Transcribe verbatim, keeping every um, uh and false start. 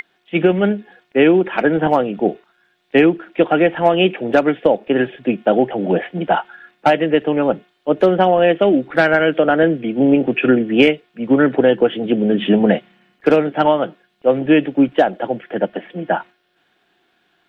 지금은 매우 다른 상황이고 매우 급격하게 상황이 종잡을 수 없게 될 수도 있다고 경고했습니다. 바이든 대통령은 어떤 상황에서 우크라이나를 떠나는 미국민 구출을 위해 미군을 보낼 것인지 묻는 질문에 그런 상황은 염두에 두고 있지 않다고 대답했습니다.